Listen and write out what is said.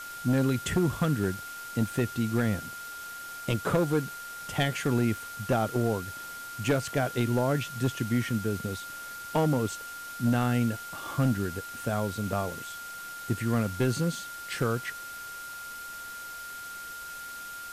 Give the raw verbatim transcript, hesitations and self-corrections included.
nearly two hundred fifty grand. And covid tax relief dot org just got a large distribution business almost nine hundred thousand dollars. If you run a business, church,